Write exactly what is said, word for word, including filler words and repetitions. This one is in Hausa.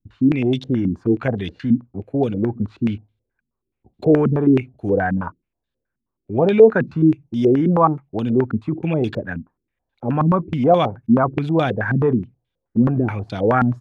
shi ne yake saukar da shi a kowane lokaci ko dare ko rana. Wani lokaci ya yi yawa, wani lokaci kuma ya yi kaɗan, amma mafi yawa ya fi zuwa da hadari wanda Hausawa